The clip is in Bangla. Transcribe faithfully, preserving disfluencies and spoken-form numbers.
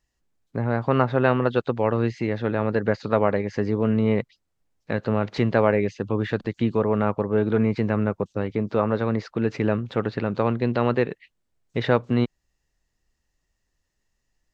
দেখো এখন আসলে আমরা যত বড় হয়েছি আসলে আমাদের ব্যস্ততা বাড়ে গেছে জীবন নিয়ে। আহ, তোমার চিন্তা বাড়ে গেছে, ভবিষ্যতে কি করব না করবো এগুলো নিয়ে চিন্তা ভাবনা করতে হয়। কিন্তু আমরা যখন স্কুলে ছিলাম, ছোট ছিলাম, তখন কিন্তু আমাদের এসব নিয়ে